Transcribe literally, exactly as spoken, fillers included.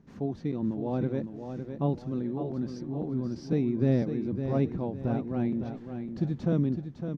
forty on the wide of it. Ultimately, what we want to see there is a break of that range to determine